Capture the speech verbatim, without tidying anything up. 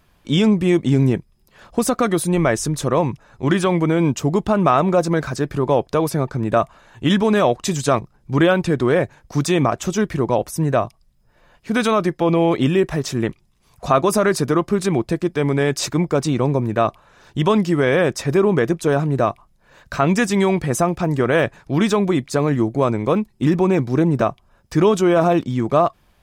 이응비읍 이응님, 호사카 교수님 말씀처럼 우리 정부는 조급한 마음가짐을 가질 필요가 없다고 생각합니다. 일본의 억지 주장, 무례한 태도에 굳이 맞춰줄 필요가 없습니다. 휴대전화 뒷번호 일일팔칠님, 과거사를 제대로 풀지 못했기 때문에 지금까지 이런 겁니다. 이번 기회에 제대로 매듭져야 합니다. 강제징용 배상 판결에 우리 정부 입장을 요구하는 건 일본의 무례입니다. 들어줘야 할 이유가